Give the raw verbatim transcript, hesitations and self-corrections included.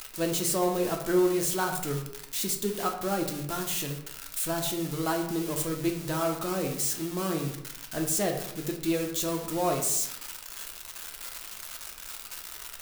When she saw my uproarious laughter, she stood upright in passion, flashing the lightning of her big dark eyes in mine, and said with a tear-choked voice,